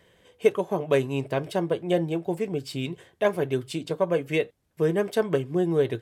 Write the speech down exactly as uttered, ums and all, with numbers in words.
Hiện có khoảng bảy nghìn tám trăm bệnh nhân nhiễm covid mười chín đang phải điều trị trong các bệnh viện, với năm trăm bảy mươi người được